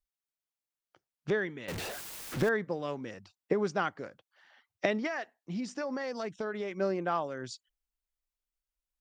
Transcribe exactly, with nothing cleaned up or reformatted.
Very mid, very below mid. It was not good. And yet he still made like thirty-eight million dollars.